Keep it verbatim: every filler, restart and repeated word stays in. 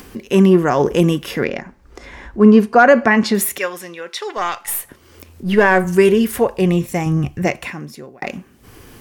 any role, any career. When you've got a bunch of skills in your toolbox, you are ready for anything that comes your way.